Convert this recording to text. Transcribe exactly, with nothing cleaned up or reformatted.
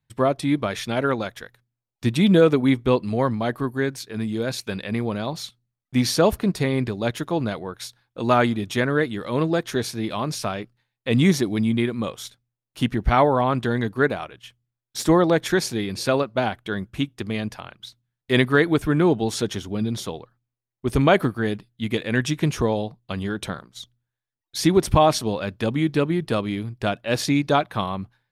is brought to you by Schneider Electric. Did you know that we've built more microgrids in the U S than anyone else? These self-contained electrical networks allow you to generate your own electricity on site and use it when you need it most. Keep your power on during a grid outage. Store electricity and sell it back during peak demand times. Integrate with renewables such as wind and solar. With a microgrid, you get energy control on your terms. See what's possible at w w w dot s e dot com